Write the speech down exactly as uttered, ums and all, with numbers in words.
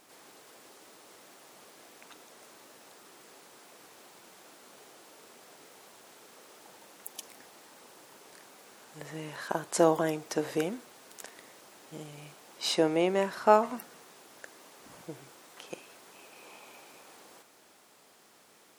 אז אחר צהריים טובים. שומעים מאחור?